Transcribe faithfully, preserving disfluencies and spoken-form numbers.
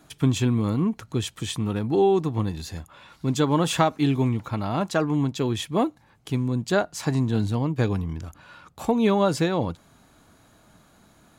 싶은 질문, 듣고 싶으신 노래 모두 보내주세요. 문자번호 샵 일공육일, 짧은 문자 오십 원, 긴 문자 사진 전송은 백 원입니다. 콩 이용하세요.